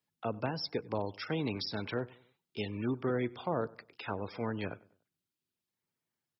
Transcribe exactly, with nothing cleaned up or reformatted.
a basketball training center in Newbury Park, California.